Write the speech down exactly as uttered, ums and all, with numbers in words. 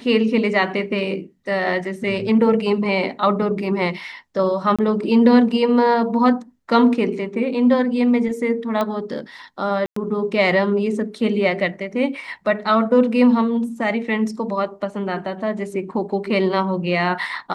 खेल खेले जाते थे। त- जैसे इंडोर गेम है, आउटडोर गेम है। तो हम लोग इंडोर गेम बहुत कम खेलते थे। इंडोर गेम में जैसे थोड़ा बहुत अ, लूडो, कैरम ये सब खेल लिया करते थे। बट आउटडोर गेम हम सारी फ्रेंड्स को बहुत पसंद आता था, जैसे खो खो खेलना हो गया,